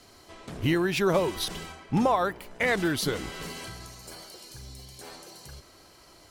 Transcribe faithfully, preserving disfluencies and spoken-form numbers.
Here is your host, Mark Anderson.